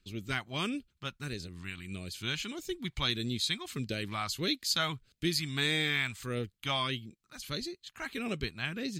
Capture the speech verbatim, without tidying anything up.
with that one, but that is a really nice version. I think we played a new single from Dave last week, so busy man for a guy, let's face it, he's cracking on a bit nowadays.